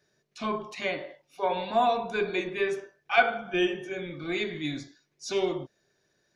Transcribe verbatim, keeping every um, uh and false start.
top ten for more of the latest updates and reviews. So